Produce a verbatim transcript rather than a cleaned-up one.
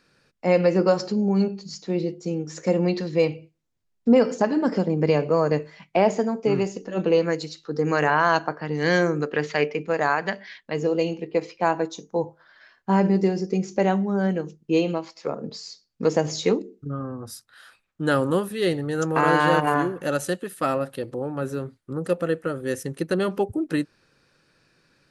É, mas eu gosto muito de Stranger Things, quero muito ver. Meu, sabe uma que eu lembrei agora? Essa não teve Hum. esse problema de, tipo, demorar pra caramba pra sair temporada, mas eu lembro que eu ficava, tipo, ai meu Deus, eu tenho que esperar um ano. Game of Thrones. Você assistiu? Nossa. Não, não vi ainda. Minha namorada já viu. Ah, Ela sempre fala que é bom, mas eu nunca parei pra ver, assim, porque também é um pouco comprido.